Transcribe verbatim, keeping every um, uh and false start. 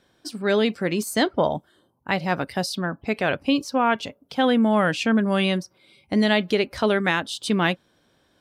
It's really pretty simple. I'd have a customer pick out a paint swatch, Kelly Moore or Sherwin-Williams, and then I'd get it color matched to my